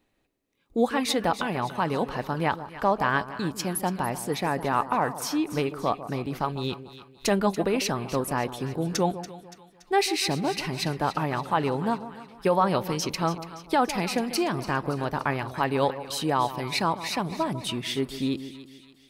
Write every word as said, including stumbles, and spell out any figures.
武汉市的二氧化硫排放量高达一千三百四十二点二七微克每立方米，整个湖北省都在停工中。那是什么产生的二氧化硫呢？有网友分析称，要产生这样大规模的二氧化硫，需要焚烧上万具尸体。